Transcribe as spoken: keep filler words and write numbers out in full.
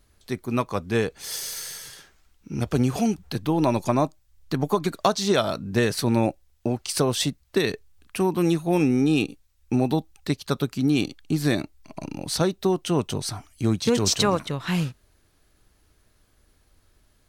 していく中でやっぱり日本ってどうなのかなって僕は結構アジアでその大きさを知ってちょうど日本に戻ってきた時に以前あの斉藤町長さん余市町長、はい、